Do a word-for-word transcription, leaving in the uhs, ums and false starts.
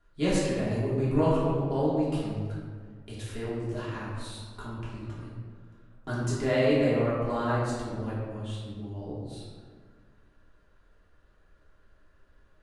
Yesterday, when we brought home all we killed, it filled the house completely, and today they are obliged to whitewash the walls.